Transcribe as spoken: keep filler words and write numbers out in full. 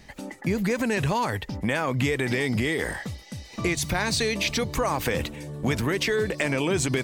You've given it heart, now get it in gear. It's Passage to Profit with Richard and Elizabeth